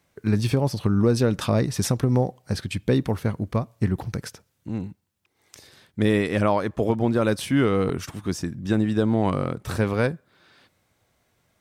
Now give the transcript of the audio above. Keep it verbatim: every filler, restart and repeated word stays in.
la différence entre le loisir et le travail, c'est simplement est-ce que tu payes pour le faire ou pas, et le contexte. Mmh. Mais et alors, et pour rebondir là-dessus, euh, je trouve que c'est bien évidemment euh, très vrai.